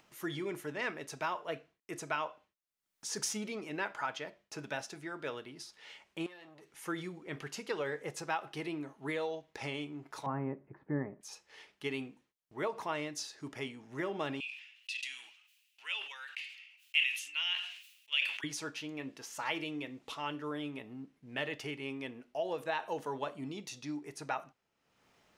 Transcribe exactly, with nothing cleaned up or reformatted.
for you and for them, it's about like, it's about succeeding in that project to the best of your abilities. And for you in particular, it's about getting real paying client experience, getting real clients who pay you real money to do real work. And it's not like researching and deciding and pondering and meditating and all of that over what you need to do. It's about